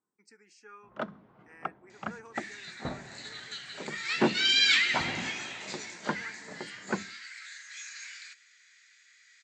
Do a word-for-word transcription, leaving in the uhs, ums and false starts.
to the show, and we really hope you guys enjoy it.